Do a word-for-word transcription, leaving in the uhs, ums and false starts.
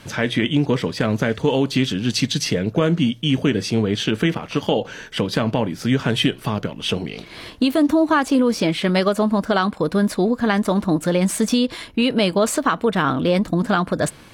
裁决英国首相在脱欧截止日期之前关闭议会的行为是非法之后，首相鲍里斯·约翰逊发表了声明。一份通话记录显示，美国总统特朗普敦促乌克兰总统泽连斯基与美国司法部长连同特朗普的